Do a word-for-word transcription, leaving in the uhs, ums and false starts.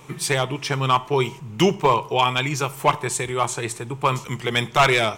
să-i aducem înapoi după o analiză foarte serioasă, este după implementarea